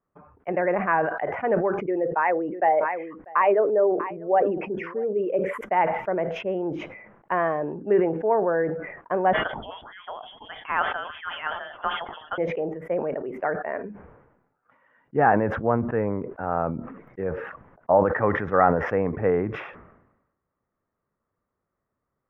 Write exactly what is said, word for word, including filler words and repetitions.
and they're going to have a ton of work to do in this bye week, but I don't know what you can truly expect from a change um, moving forward unless finish games the same way that we start them. Yeah, and it's one thing um, if all the coaches are on the same page